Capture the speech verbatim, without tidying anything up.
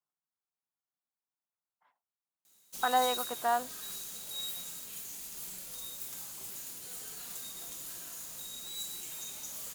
Hola Diego, ¿qué tal?